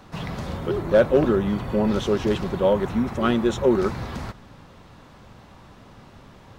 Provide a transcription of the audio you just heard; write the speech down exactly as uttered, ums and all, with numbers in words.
But that odor, you form an association with the dog. If you find this odor,